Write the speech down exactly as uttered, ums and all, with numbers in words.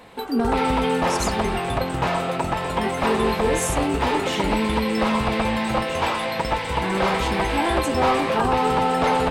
Most of it, I could have listened for change. I wash my hands of all